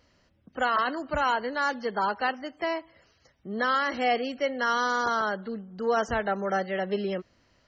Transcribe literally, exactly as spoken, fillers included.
ਭਰਾ ਨੂੰ ਭਰਾ ਦੇ ਨਾਲ ਜਦਾ ਕਰ ਦਿੱਤਾ। ਨਾ ਹੈਰੀ ਤੇ ਨਾ ਦੂਆ ਸਾਡਾ ਮੁੰਡਾ ਜਿਹੜਾ ਵਿਲੀਅਮ